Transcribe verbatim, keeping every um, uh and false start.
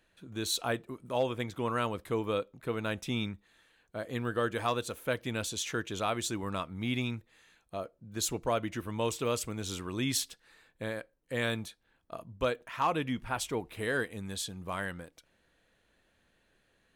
this I, all the things going around with COVID nineteen uh, in regard to how that's affecting us as churches. Obviously, we're not meeting. Uh, this will probably be true for most of us when this is released. Uh, and uh, but how to do pastoral care in this environment.